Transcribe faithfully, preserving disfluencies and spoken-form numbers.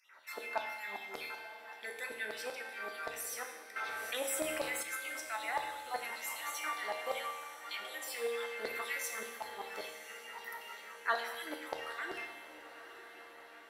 Le temps biologique de communication, ainsi que le système scolaire pour l'administration de la paix et bien sûr livrer son livre monté. À la fin du programme,